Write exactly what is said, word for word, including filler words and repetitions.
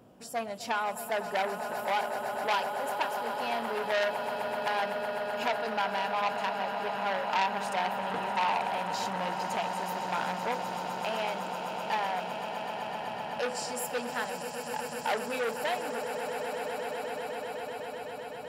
We're saying a child so go with the flow. Like this past weekend, we were um, helping my mama pack up, getting her all her stuff in a U-Haul, and she moved to Texas with my uncle. And um, it's just been kind of a, a weird thing.